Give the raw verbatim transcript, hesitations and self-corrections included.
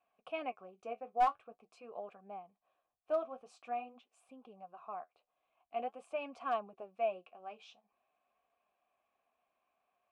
Mechanically, David walked with the two older men, filled with a strange sinking of the heart, and at the same time with a vague elation.